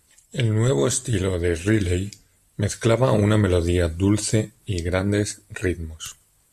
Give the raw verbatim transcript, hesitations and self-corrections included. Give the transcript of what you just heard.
El nuevo estilo de Riley mezclaba una melodía dulce y grandes ritmos.